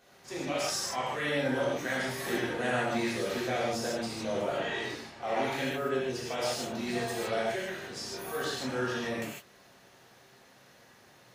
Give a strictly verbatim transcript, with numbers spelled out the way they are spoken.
Bus operating in the Milton Transit fleet ran on diesel, two thousand seventeen Nova. Uh, we converted this bus from diesel to electric. This is the first conversion in